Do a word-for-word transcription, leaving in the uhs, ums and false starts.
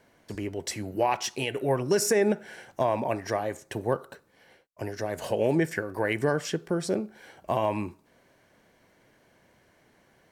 to be able to watch and or listen um, on your drive to work, on your drive home if you're a graveyard shift person. Um,